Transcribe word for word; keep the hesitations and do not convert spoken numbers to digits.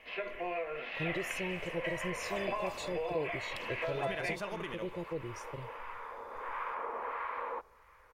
Condusse anche la trasmissione Caccia al tredici e collaborò con il capodistro.